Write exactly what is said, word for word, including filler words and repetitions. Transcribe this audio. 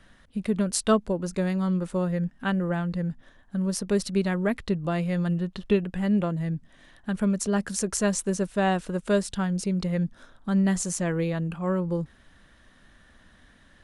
He could not stop what was going on before him and around him, and was supposed to be directed by him and to depend on him, and from its lack of success this affair for the first time seemed to him unnecessary and horrible.